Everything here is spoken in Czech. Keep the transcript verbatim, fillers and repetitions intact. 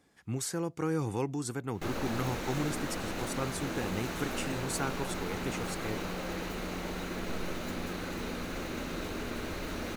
Muselo pro jeho volbu zvednout ruku mnoho komunistických poslanců té nejtvrdší husákovsko-jetyšovské.